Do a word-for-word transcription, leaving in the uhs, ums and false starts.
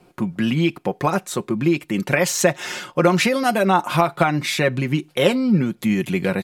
publik på plats och publikt intresse, och de skillnaderna har kanske blivit ännu tydligare